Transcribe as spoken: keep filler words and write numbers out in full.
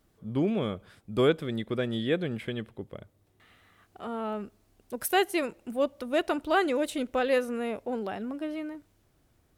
думаю, до этого никуда не еду, ничего не покупаю. А, ну, кстати, вот в этом плане очень полезны онлайн-магазины.